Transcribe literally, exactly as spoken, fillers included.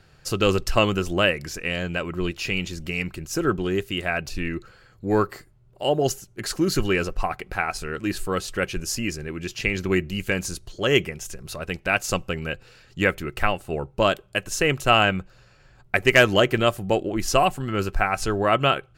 also does a ton with his legs, and that would really change his game considerably if he had to work almost exclusively as a pocket passer, at least for a stretch of the season. It would just change the way defenses play against him. So I think that's something that you have to account for. But at the same time, I think I like enough about what we saw from him as a passer where I'm not